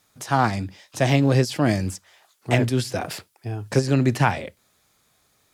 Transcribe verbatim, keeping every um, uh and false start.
time to hang with his friends right. and do stuff. Yeah. Because he's going to be tired.